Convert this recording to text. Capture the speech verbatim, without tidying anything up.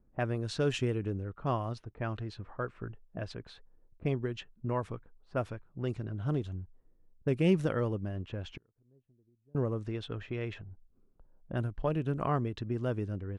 having associated in their cause the counties of Hertford, Essex, Cambridge, Norfolk, Suffolk, Lincoln, and Huntingdon, they gave the Earl of Manchester a commission to be general of the association, and appointed an army to be levied under its